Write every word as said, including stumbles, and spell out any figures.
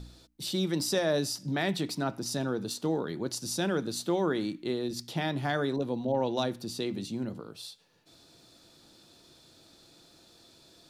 she even says magic's not the center of the story. What's the center of the story is, can Harry live a moral life to save his universe?